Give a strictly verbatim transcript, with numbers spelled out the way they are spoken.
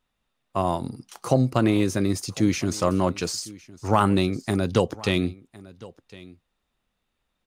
um, companies and institutions are not just running and adopting